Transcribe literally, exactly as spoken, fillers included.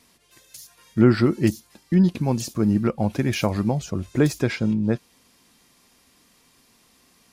Le jeu est uniquement disponible en téléchargement sur le PlayStation Net.